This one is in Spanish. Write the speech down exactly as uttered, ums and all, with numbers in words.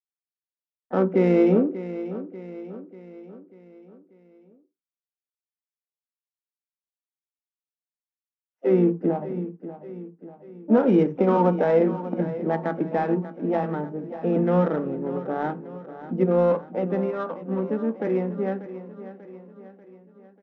Ok. Sí, claro. No, y es que Bogotá es, es la capital y además es enorme. Bogotá, yo he tenido muchas experiencias